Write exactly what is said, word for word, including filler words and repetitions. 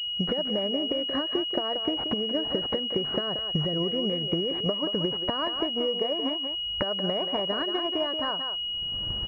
जब मैंने देखा कि कार के स्टीरियो सिस्टम के साथ जरूरी निर्देश बहुत विस्तार से दिए गए हैं, तब मैं हैरान रह गया था।